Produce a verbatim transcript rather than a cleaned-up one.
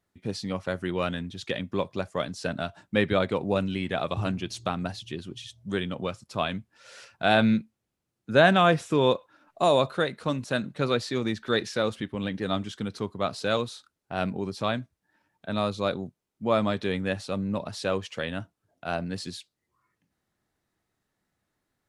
pissing off everyone and just getting blocked left, right and center. Maybe I got one lead out of a hundred spam messages, which is really not worth the time. Um, then I thought, oh, I'll create content because I see all these great salespeople on LinkedIn. I'm just going to talk about sales um, all the time. And I was like, well, why am I doing this? I'm not a sales trainer. Um, this is